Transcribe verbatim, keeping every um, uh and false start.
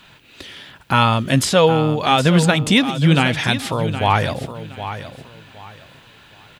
Um, and so uh, there was an idea that you and I have had for a while.